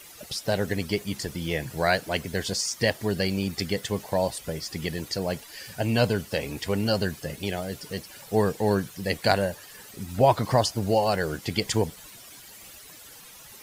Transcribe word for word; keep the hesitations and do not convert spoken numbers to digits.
steps that are going to get you to the end, right? Like, there's a step where they need to get to a crawl space to get into, like, another thing, to another thing, you know, it's, it's or, or they've got to walk across the water to get to a